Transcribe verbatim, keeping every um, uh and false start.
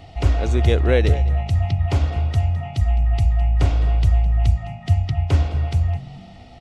as we get ready.